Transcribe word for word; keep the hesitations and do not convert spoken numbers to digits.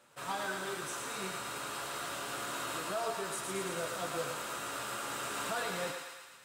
The higher the rate of speed, the relative speed of the, of the cutting edge